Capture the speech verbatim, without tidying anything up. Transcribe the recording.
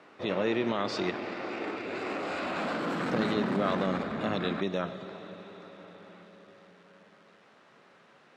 في غير معصية. تجد بعض أهل البدع